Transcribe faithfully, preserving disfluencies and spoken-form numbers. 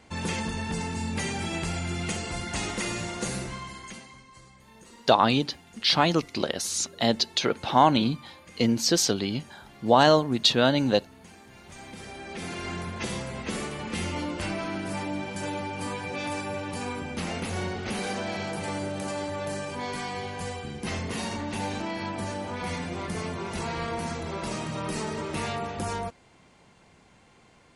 Died childless at Trapani in Sicily while returning that